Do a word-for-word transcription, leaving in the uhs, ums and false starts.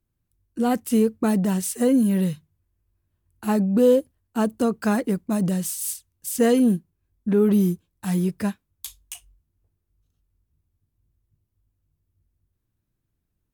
Láti padà sẹ́yìn rẹ̀, a gbé atọ́ka ìpadà-sẹ́yìn lórí àyíká.